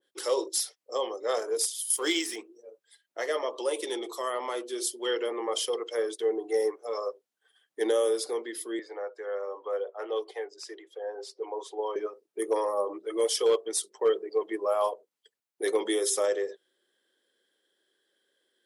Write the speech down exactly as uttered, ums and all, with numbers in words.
Coats. Oh, my God. That's freezing. I got my blanket in the car. I might just wear it under my shoulder pads during the game. Uh, you know, it's going to be freezing out there. Uh, but I know Kansas City fans, the most loyal. They're going um, they're going to show up and support. They're going to be loud. They're going to be excited.